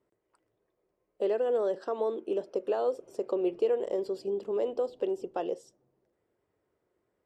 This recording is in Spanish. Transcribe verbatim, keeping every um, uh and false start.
El órgano de Hammond y los teclados se convirtieron en sus instrumentos principales.